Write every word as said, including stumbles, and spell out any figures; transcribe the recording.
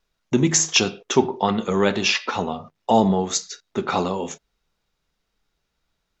The mixture took on a reddish color, almost the color of